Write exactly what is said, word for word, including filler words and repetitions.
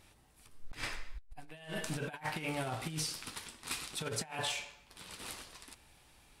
And then the backing uh, piece to attach